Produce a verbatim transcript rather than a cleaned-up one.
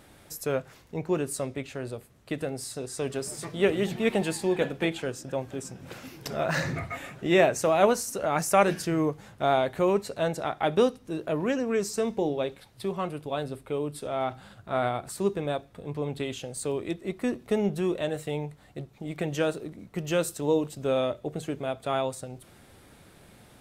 Just uh, included some pictures of kittens, uh, so just you, you, you can just look at the pictures, don't listen. Uh, yeah, so I was I started to uh, code, and I, I built a really really simple, like two hundred lines of code, uh, uh, Sleepy map implementation. So it, it could, couldn't do anything. It, you can just could just load the OpenStreetMap tiles and